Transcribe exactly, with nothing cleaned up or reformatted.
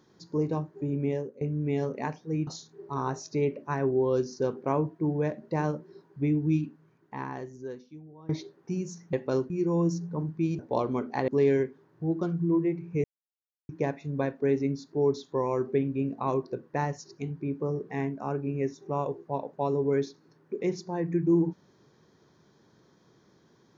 split of female and male athletes uh, state I was uh, proud to we- tell Vivi as uh, she watched these Apple heroes compete. Former player who concluded his caption by praising sports for bringing out the best in people and urging his fo- fo- followers to aspire to do